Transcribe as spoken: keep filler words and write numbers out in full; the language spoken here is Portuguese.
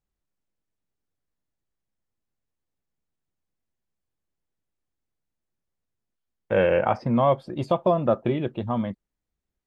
É, a sinopse, e só falando da trilha, que realmente